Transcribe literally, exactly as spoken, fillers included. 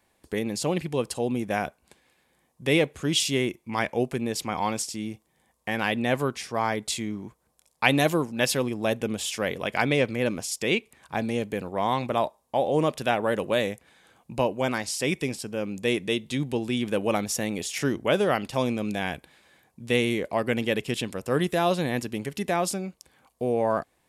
been. And so many people have told me that they appreciate my openness, my honesty, and I never tried to, I never necessarily led them astray. Like, I may have made a mistake, I may have been wrong, but I'll I'll own up to that right away. But when I say things to them, they they do believe that what I'm saying is true. Whether I'm telling them that they are going to get a kitchen for thirty thousand dollars and it ends up being fifty thousand dollars, or